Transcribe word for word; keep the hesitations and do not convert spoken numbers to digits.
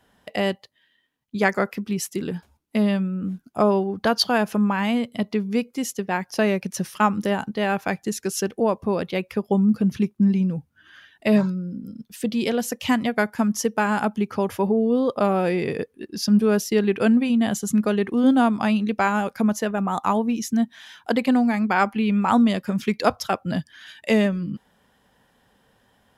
at jeg godt kan blive stille. Øhm, og der tror jeg for mig, at det vigtigste værktøj, jeg kan tage frem der, det er faktisk at sætte ord på, at jeg ikke kan rumme konflikten lige nu. Øhm, fordi ellers så kan jeg godt komme til bare at blive kort for hovedet, og øh, som du også siger, lidt undvigende, altså sådan går lidt udenom, og egentlig bare kommer til at være meget afvisende, og det kan nogle gange bare blive meget mere konfliktoptrappende. Øhm,